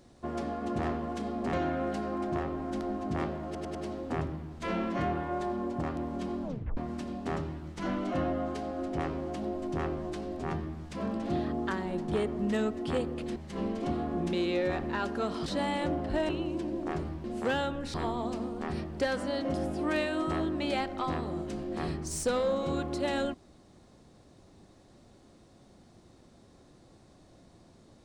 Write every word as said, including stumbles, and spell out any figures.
I get no kick, mere alcohol, champagne from Shaw doesn't thrill me at all. So tell